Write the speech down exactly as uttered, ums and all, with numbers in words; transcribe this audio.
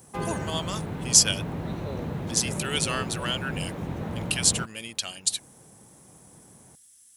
"Poor Mama," he said, as he threw his arms around her neck and kissed her many times too.